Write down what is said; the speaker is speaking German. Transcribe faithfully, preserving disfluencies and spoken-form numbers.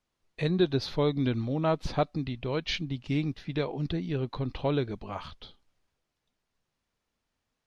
Ende des folgenden Monats hatten die Deutschen die Gegend wieder unter ihre Kontrolle gebracht.